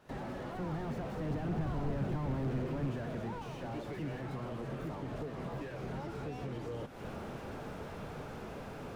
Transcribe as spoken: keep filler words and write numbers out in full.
Full house upstairs, Adam Pepper, we have Carl Ranger and Glenn Jakovic, uh, Kim Hanks on number. Yeah.